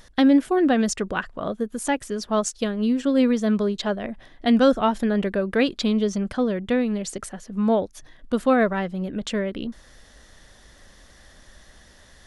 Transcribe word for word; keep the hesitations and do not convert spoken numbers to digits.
I'm informed by Mister Blackwell that the sexes whilst young usually resemble each other, and both often undergo great changes in colour during their successive molts, before arriving at maturity.